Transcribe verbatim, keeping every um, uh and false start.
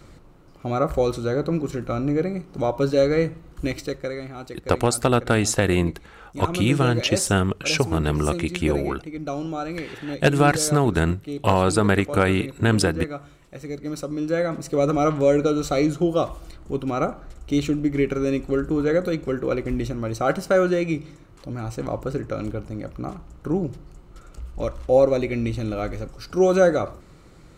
Tapasztalatai szerint a kíváncsi szem soha nem lakik jól. Edward Snowden, az amerikai nemzetbiztonsági और और वाली condition लगा के सब कुछ ट्रू हो जाएगा।